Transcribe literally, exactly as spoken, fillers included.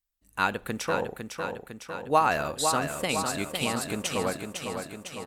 out of control, out of control, out of control. While some things you can't control, control, control.